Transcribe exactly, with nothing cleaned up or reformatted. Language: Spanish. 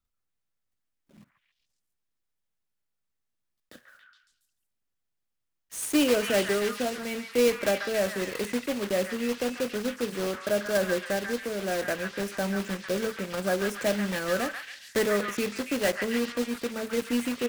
Sí, o sea, yo usualmente trato de hacer, es que como ya he subido tanto peso, pues yo trato de hacer cardio, pero la verdad me cuesta mucho, entonces lo que más hago es caminadora, pero siento que ya he cogido un poquito más de físico,